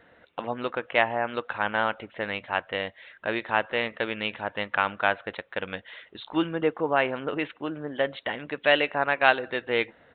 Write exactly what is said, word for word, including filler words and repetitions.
अब हम लोग का क्या है, हम लोग खाना ठीक से नहीं खाते हैं, कभी खाते हैं कभी नहीं खाते हैं काम काज के चक्कर में। स्कूल में देखो भाई, हम लोग स्कूल में लंच टाइम के पहले खाना खा लेते थे,